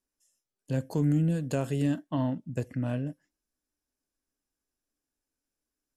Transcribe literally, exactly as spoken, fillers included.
La commune d'Arrien-en-Bethmale